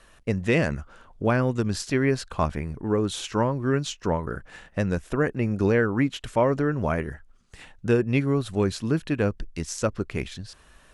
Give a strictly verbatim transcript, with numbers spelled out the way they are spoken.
And then, while the mysterious coughing rose stronger and stronger, and the threatening glare reached farther and wider, the Negro's voice lifted up its supplications.